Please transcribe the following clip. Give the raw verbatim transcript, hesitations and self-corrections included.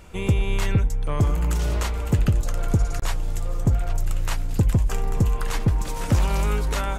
In the dark. Moon's got